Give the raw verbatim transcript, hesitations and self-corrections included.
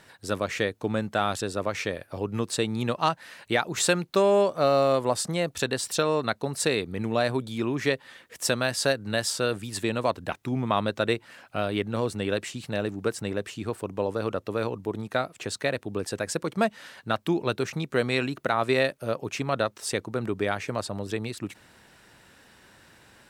za vaše komentáře, za vaše hodnocení. No a já už jsem to uh, vlastně předestřel na konci minulého dílu, že chceme se dnes víc věnovat datům. Máme tady uh, jednoho z nejlepších, ne-li vůbec nejlepšího fotbalového datového odborníka v České republice. Tak se pojďme na tu letošní Premier League právě uh, očima dat s Jakubem Dobijášem a samozřejmě s Lučkou.